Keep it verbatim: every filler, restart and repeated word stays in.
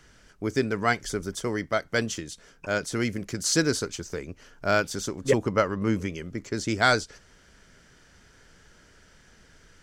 within the ranks of the Tory backbenchers uh, to even consider such a thing, uh, to sort of yep. talk about removing him, because he has...